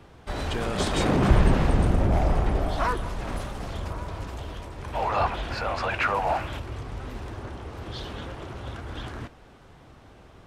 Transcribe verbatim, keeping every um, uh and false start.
Just hold up. Sounds like trouble.